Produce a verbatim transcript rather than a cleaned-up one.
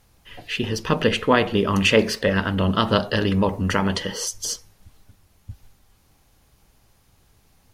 She has published widely on Shakespeare and on other early modern dramatists.